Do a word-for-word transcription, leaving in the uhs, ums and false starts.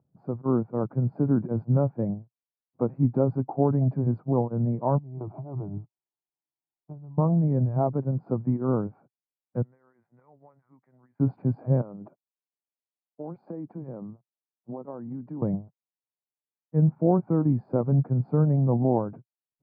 of earth are considered as nothing, but he does according to his will in the army of heaven, and among the inhabitants of the earth, and there is no one who can resist his hand, or say to him, What are you doing? In four thirty-seven concerning the Lord,